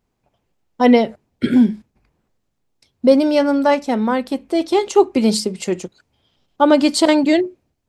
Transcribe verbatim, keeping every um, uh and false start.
Hani benim yanımdayken, marketteyken çok bilinçli bir çocuk. Ama geçen gün